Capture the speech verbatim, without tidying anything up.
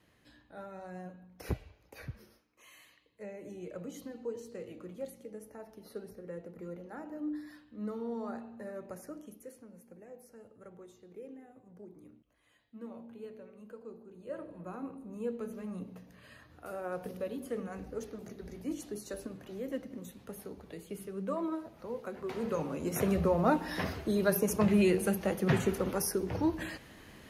И обычная почта, и курьерские доставки, все доставляют априори на дом, но посылки, естественно, доставляются в рабочее время, в будни. Но при этом никакой курьер вам не позвонит предварительно для того, чтобы предупредить, что сейчас он приедет и принесет посылку. То есть, если вы дома, то как бы вы дома. Если не дома, и вас не смогли застать и вручить вам посылку,